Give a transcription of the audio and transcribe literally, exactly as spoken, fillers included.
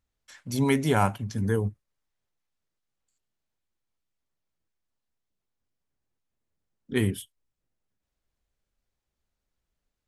de imediato, entendeu? Isso.